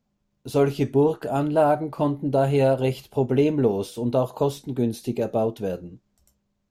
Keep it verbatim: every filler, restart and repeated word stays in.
Solche Burganlagen konnten daher recht problemlos und auch kostengünstig erbaut werden.